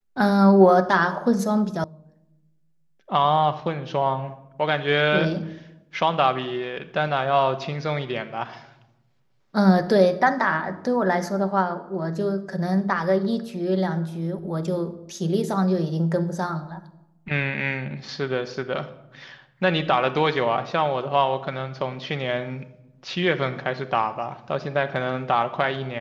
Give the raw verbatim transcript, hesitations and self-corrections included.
嗯，我打混双比较多。啊，混双，我感觉对，双打比单打要轻松一点吧。嗯，对，单打对我来说的话，我就可能打个一局两局，我就体力上就已经跟不上了。嗯嗯，是的，是的。那你打了多久啊？像我的话，我可能从去年七月份开始打吧，到现在可能打了快一年。